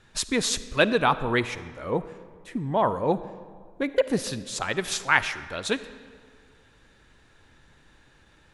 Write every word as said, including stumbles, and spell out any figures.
Must be a splendid operation, though. Tomorrow, magnificent sight of Slasher, does it?